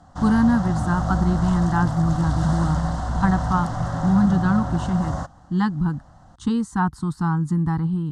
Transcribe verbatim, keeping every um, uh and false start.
پرانا ورثہ قدرے نئے انداز میں اجاگر ہوا۔ ہڑپہ موہنجودڑو کے شہر لگ بھگ چھ سات سو سال زندہ رہے۔